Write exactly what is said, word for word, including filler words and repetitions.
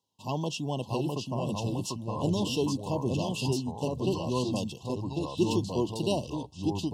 how much you want to pay for car insurance, and they'll show you coverage options that fit your budget. Get your quote today.